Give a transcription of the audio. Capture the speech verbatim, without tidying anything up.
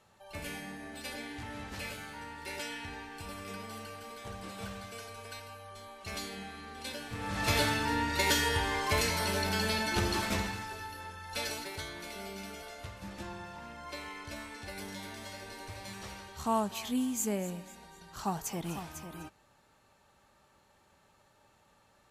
خاکریز خاطره